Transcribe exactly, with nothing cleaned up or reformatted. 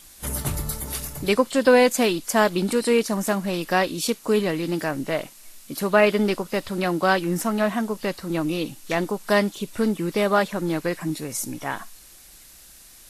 미국 주도의 제이 차 민주주의 정상회의가 이십구 일 열리는 가운데 조 바이든 미국 대통령과 윤석열 한국 대통령이 양국 간 깊은 유대와 협력을 강조했습니다.